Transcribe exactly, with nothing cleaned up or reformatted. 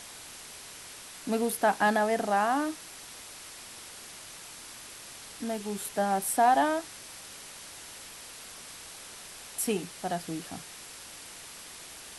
Me gusta Ana Berra, me gusta Sara, sí, para su hija.